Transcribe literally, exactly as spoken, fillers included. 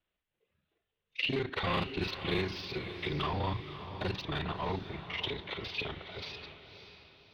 vier K-Displays sind genauer als meine Augen, stellt Christian fest.